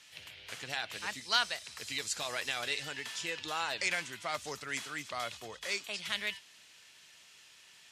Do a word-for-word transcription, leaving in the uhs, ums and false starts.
That could happen. I'd you, love it. If you give us a call right now at eight hundred kid live. eight hundred, five four three, three five four eight. eight hundred